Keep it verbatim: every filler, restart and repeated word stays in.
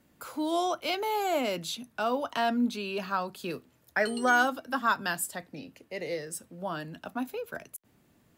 Cool image. O M G, how cute. I love the hot mess technique. It is one of my favorites.